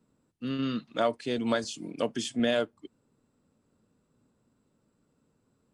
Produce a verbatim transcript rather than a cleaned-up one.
Hm, ja, okay, du meinst, ob ich mehr